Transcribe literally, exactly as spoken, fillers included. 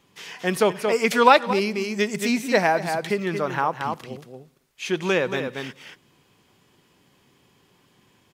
And so, and so if you're like, like me, me, it's, it's easy to have, to have opinions on how, how people should live. And, and